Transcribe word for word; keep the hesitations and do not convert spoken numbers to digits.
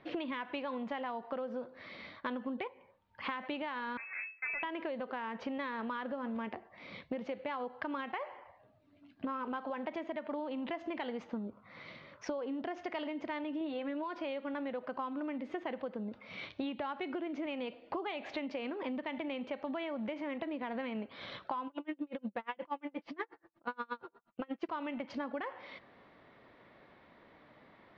ని హ్యాపీగా ఉంచాలి ఆ ఒక్కరోజు అనుకుంటే హ్యాపీగా ఉండడానికి ఇదొక చిన్న మార్గం అన్నమాట. మీరు చెప్పే ఆ ఒక్క మాట మా మాకు వంట చేసేటప్పుడు ఇంట్రెస్ట్ని కలిగిస్తుంది. సో ఇంట్రెస్ట్ కలిగించడానికి ఏమేమో చేయకుండా మీరు ఒక కాంప్లిమెంట్ ఇస్తే సరిపోతుంది. ఈ టాపిక్ గురించి నేను ఎక్కువగా ఎక్స్టెండ్ చేయను, ఎందుకంటే నేను చెప్పబోయే ఉద్దేశం ఏంటో మీకు అర్థమైంది. కాంప్లిమెంట్ మీరు బ్యాడ్ కామెంట్ ఇచ్చినా మంచి కామెంట్ ఇచ్చినా కూడా